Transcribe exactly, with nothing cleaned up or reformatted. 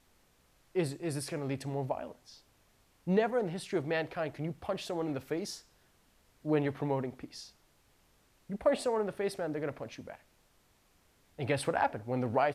is, is this going to lead to more violence? Never in the history of mankind can you punch someone in the face when you're promoting peace. You punch someone in the face, man, they're going to punch you back. And guess what happened? When the riots